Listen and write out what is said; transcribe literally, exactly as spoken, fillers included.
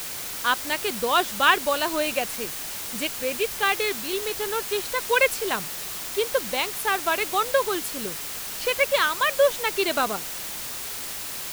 আপনাকে দশ বার বলা হয়ে গেছে যে ক্রেডিট কার্ডের বিল মেটানোর চেষ্টা করেছিলাম, কিন্তু ব্যাঙ্ক সার্ভারে গণ্ডগোল ছিল। সেটা কি আমার দোষ নাকি রে বাবা?